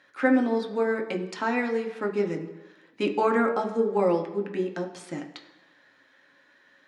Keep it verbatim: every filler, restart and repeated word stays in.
criminals were entirely forgiven, the order of the world would be upset.